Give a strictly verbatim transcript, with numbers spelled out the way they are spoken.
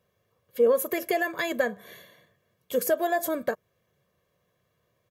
في وسط الكلام أيضا تكتب ولا تنطق.